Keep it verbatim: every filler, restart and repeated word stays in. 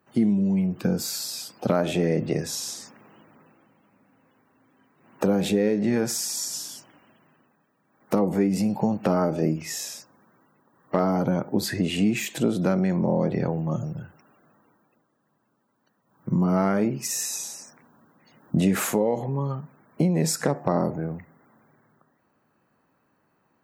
e muitas tragédias. Tragédias talvez incontáveis para os registros da memória humana. Mas, de forma inescapável,